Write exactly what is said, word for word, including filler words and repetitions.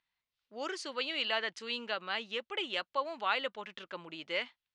ஒரு சுவையும் இல்லாத சூயிங் கம்ம எப்படி எப்பவும் வாயில போட்டுட்டு இருக்க முடியுது?